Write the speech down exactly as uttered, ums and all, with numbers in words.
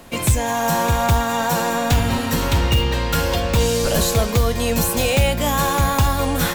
Прошлогодним снегом